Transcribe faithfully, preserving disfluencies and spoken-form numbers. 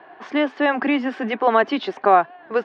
Следствием кризиса дипломатического.